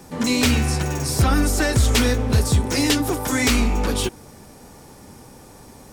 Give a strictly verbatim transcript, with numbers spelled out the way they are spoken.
Needs Sunset Strip lets you in for free, but you